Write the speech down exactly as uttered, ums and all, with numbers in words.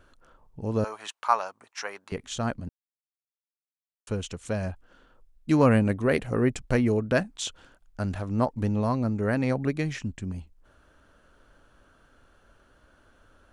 although his pallor betrayed the excitement. First affair. You are in a great hurry to pay your debts, and have not been long under any obligation to me.